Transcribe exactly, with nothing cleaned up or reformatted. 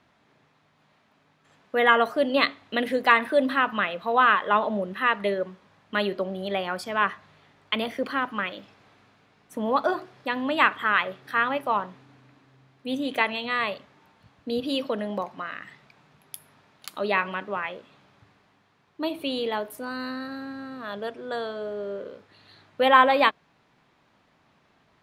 เวลาเราขึ้นเนี่ยมันคือการขึ้นภาพใหม่เพราะว่าเราเอาหมุนภาพเดิมมาอยู่ตรงนี้แล้วใช่ป่ะอันนี้คือภาพใหม่สมมติว่าเออยังไม่อยากถ่ายค้างไว้ก่อนวิธีการง่ายๆมีพี่คนนึงบอกมาเอายางมัดไว้ไม่ฟรีแล้วจ้าเลิศเลยเวลาเราอยาก